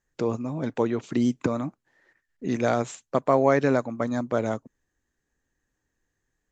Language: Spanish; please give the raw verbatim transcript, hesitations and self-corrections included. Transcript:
¿no? El pollo frito, ¿no? Y las papa guaira la acompañan para